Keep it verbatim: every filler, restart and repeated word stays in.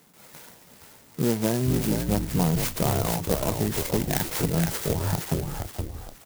Revenge is not my style, but others hate accidents will happen.